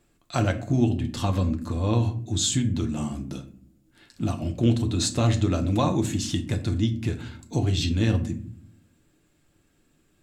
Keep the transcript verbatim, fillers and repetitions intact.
à la cour du Travancore, au sud de l'Inde. La rencontre d'Eustache Delannoy, officier catholique originaire des